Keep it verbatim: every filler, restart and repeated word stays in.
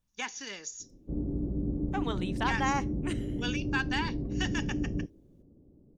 Yes, it is. And we'll leave that yes. there. We'll leave that there.